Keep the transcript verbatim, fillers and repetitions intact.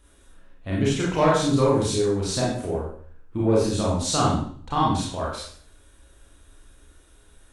and Mister Clarkson's overseer was sent for, who was his own son, Thomas Clarkson.